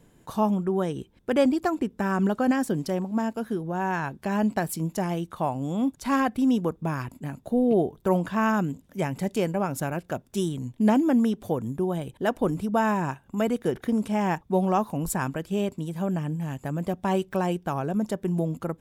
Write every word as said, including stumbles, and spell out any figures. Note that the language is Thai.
ข้องด้วยประเด็นที่ต้องติดตามแล้วก็น่าสนใจมากๆก็คือว่าการตัดสินใจของชาติที่มีบทบาทนะคู่ตรงข้ามอย่างชัดเจนระหว่างสหรัฐกับจีนนั้นมันมีผลด้วยแล้วผลที่ว่าไม่ได้เกิดขึ้นแค่วงล้อของสามประเทศนี้เท่านั้นค่ะแต่มันจะไปไกลต่อแล้วมันจะเป็นวงกระ